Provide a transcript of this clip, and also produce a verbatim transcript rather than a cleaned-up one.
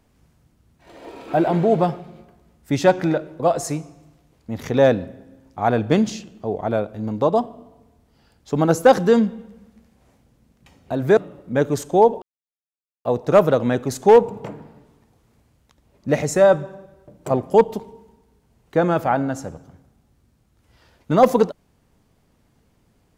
الأنبوبة في شكل رأسي من خلال على البنش أو على المنضدة، ثم نستخدم الفيرب ميكروسكوب أو الترافلر ميكروسكوب لحساب القطر كما فعلنا سابقا. لنفرض